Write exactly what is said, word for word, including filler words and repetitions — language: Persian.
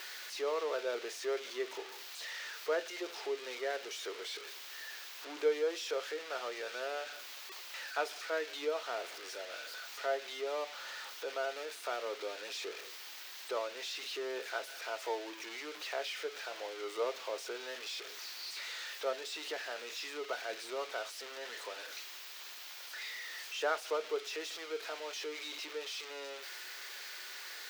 بسیار و در بسیار یکو. باید دید کلنگر داشته باشه. بودایی‌های شاخه مهایانه از پرگیا حرف میزنن. پرگیا به معنای فرادانشه، دانشی که از تفاوت‌جویی و کشف تمایزات حاصل نمیشه، دانشی که همه چیز رو به اجزا تقسیم نمی‌کنه. شخص باید با چشمی به تماشای گیتی بنشینه